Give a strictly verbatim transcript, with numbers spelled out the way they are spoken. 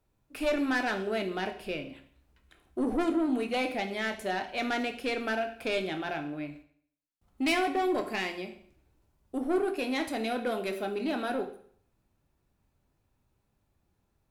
Ker mar ang'wen mar Kenya. Uhuru Muigai Kenyatta emane ker mar Kenya mar ang'wen. Ne odongo kanye? Uhuru Kenyatta ne odongo e familia mar